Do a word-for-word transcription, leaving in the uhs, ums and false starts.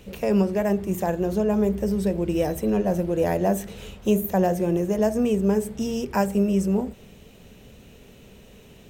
Queremos garantizar no solamente su seguridad, sino la seguridad de las instalaciones de las mismas y asimismo